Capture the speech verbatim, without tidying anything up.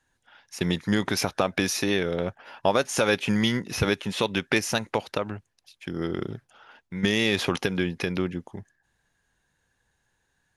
C'est limite mieux que certains P C. euh. En fait, ça va être une mini... ça va être une sorte de P cinq portable, si tu veux. Mais sur le thème de Nintendo, du coup.